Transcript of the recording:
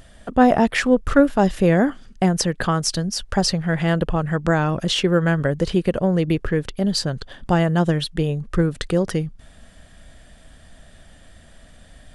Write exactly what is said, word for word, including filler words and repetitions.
"By actual proof, I fear," answered Constance, pressing her hand upon her brow as she remembered that he could only be proved innocent by another's being proved guilty.